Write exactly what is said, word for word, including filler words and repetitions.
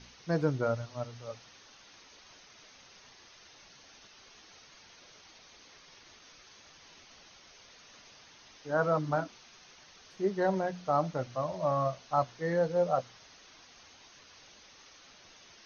Legender है हमारे साथ। यार अब मैं ठीक है, मैं एक काम करता हूँ, अ, आपके अगर आप